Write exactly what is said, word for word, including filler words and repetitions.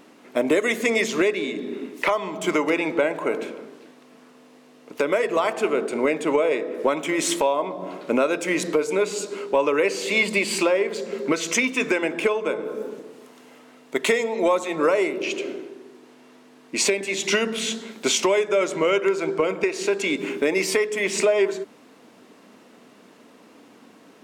And everything is ready. Come to the wedding banquet. But they made light of it and went away, one to his farm, another to his business, while the rest seized his slaves, mistreated them and killed them. The king was enraged. He sent his troops, destroyed those murderers and burnt their city. Then he said to his slaves,